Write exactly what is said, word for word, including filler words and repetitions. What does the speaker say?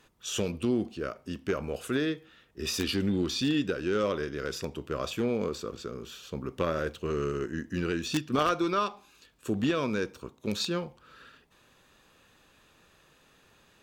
son dos qui a hyper morflé, et ses genoux aussi. D'ailleurs, les, les récentes opérations, ça ne semble pas être une réussite. Maradona, il faut bien en être conscient,